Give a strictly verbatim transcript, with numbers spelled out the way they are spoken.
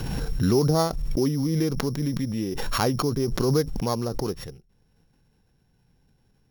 লোঢা ওই উইলের প্রতিলিপি দিয়ে হাইকোর্টে প্রবেট মামলা করেছেন।